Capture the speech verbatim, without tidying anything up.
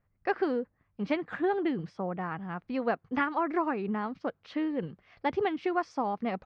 ก็คืออย่างเช่นเครื่องดื่มโซดานะคะฟีลแบบน้ำอร่อยน้ำสดชื่นและที่มันชื่อว่าซอฟต์เนี่ย